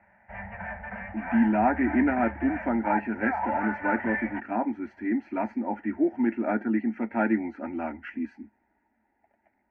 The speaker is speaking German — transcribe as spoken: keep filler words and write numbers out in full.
Die Lage innerhalb umfangreicher Reste eines weitläufigen Grabensystems lassen auf die hochmittelalterlichen Verteidigungsanlagen schließen.